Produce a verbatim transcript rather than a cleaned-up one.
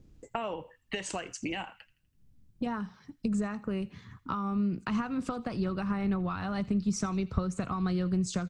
oh, this lights me up. Yeah, exactly. Um, I haven't felt that yoga high in a while. I think you saw me post that all my yoga instructors